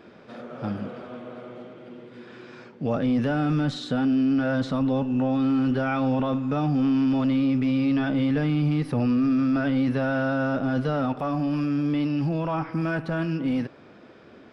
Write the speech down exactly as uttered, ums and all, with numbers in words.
وإذا مس الناس ضر دعوا ربهم منيبين إليه ثم إذا أذاقهم منه رحمة إذا